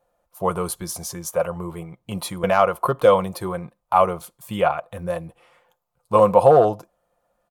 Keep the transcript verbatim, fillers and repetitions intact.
for those businesses that are moving into and out of crypto and into and out of fiat. And then lo and behold,